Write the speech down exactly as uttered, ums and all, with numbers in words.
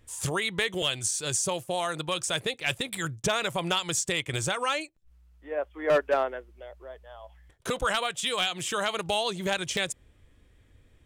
Three big ones uh, so far in the books. I think I think you're done, if I'm not mistaken. Is that right? Yes, we are done as of right now. Cooper, how about you? I'm sure having a ball. You've had a chance.